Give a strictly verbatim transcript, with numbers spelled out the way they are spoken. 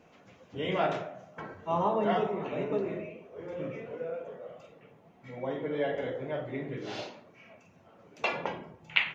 यही मार। हाँ हाँ वहीं पर वहीं पर वहीं पे ले आकर रखेंगे आप ग्रीन खेलेंगे।